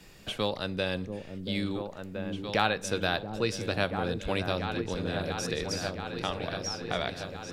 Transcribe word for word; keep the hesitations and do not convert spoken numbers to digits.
Nashville, and then you got it so that places that have more than twenty thousand people in the United States, town-wise, have access.